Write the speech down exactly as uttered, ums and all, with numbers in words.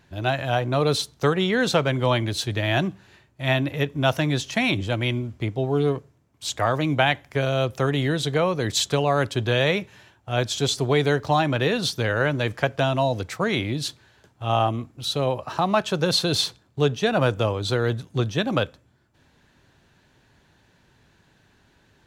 And I, I noticed thirty years I've been going to Sudan, and it nothing has changed. I mean, people were starving back uh, thirty years ago. They still are today. Uh, it's just the way their climate is there, and they've cut down all the trees. Um, so how much of this is legitimate, though? Is there a legitimate